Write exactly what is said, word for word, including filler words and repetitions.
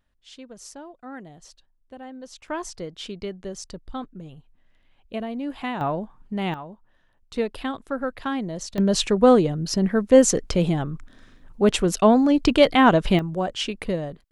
She was so earnest that I mistrusted she did this to pump me, and I knew how, now, to account for her kindness to Mister Williams and her visit to him, which was only to get out of him what she could.